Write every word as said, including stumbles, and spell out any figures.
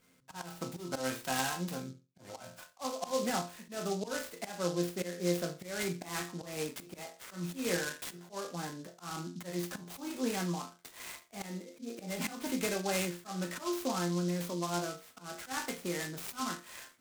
uh, the Blueberry Band, and anyway. Oh, oh, no. No, the worst ever was there is a very back way to get from here to Portland um, that is completely unmarked. And, and it helps to get away from the coastline when there's a lot of uh, traffic here in the summer.